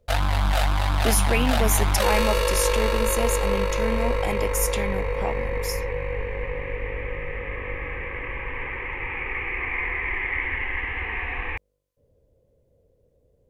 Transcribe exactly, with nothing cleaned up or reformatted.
This reign was a time of disturbances and internal and external problems.